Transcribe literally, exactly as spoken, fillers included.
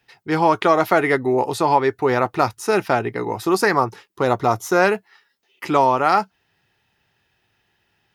vi har klara, färdiga, gå och så har vi på era platser färdiga, gå. Så då säger man på era platser, klara,